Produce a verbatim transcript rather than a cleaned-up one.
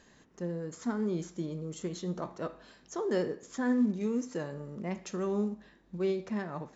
The son is the nutrition doctor. So the son use a natural way kind of